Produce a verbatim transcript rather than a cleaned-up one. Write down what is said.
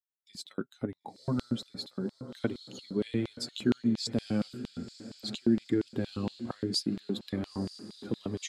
They start cutting corners, they start cutting Q A and security staff, and security goes down, privacy goes down, telemetry